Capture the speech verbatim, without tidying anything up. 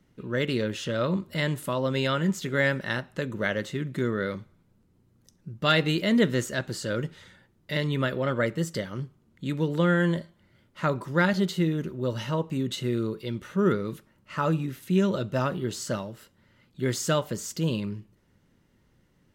radio show and follow me on Instagram at The Gratitude Guru. By the end of this episode, and you might want to write this down, you will learn how gratitude will help you to improve how you feel about yourself, your self-esteem,